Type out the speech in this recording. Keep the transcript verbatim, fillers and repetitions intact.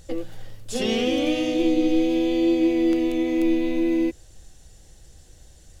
T